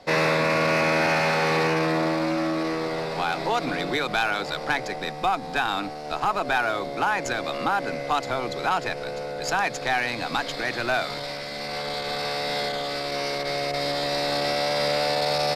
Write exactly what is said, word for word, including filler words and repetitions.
While ordinary wheelbarrows are practically bogged down, the hover barrow glides over mud and potholes without effort, besides carrying a much greater load.